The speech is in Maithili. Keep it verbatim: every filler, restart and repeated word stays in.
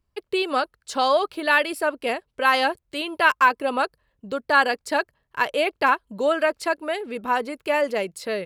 एक टीमक छओ खिलाड़ीसभकेँ प्रायः तीनटा आक्रमक, दूटा रक्षक आ एकटा गोलरक्षकमे विभाजित कयल जायत छै।